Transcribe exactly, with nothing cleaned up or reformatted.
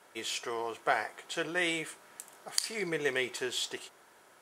these straws back to leave a few millimeters sticking.